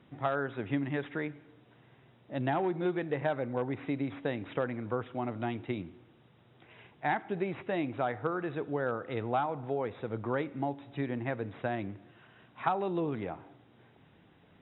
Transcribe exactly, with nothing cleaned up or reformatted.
empires of human history. And now we move into heaven where we see these things, starting in verse one of nineteen. After these things I heard, as it were, a loud voice of a great multitude in heaven saying, Hallelujah!